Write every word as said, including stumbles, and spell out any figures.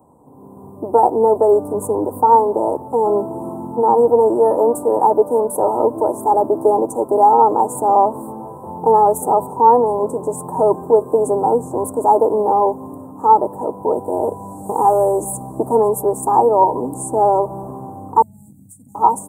but nobody can seem to find it. And not even a year into it, I became so hopeless that I began to take it out on myself, and I was self-harming to just cope with these emotions because I didn't know how to cope with it. I was becoming suicidal, so I went to the hospital.